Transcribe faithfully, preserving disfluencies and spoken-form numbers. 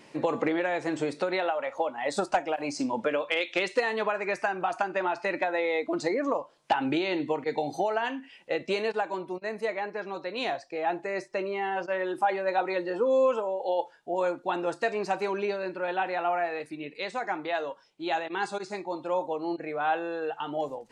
por primera vez en su historia la orejona, eso está clarísimo, pero eh, que este año parece que están bastante más cerca de conseguirlo, también, porque con Haaland eh, tienes la contundencia que antes no tenías, que antes tenías el fallo de Gabriel Jesús o, o, o cuando Sterling se hacía un lío dentro del área a la hora de definir, eso ha cambiado y además hoy se encontró con un rival a modo.